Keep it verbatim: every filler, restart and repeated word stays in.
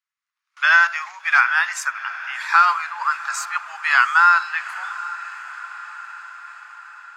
بادروا بالأعمال سبعا، حاولوا أن تسبقوا بأعمالكم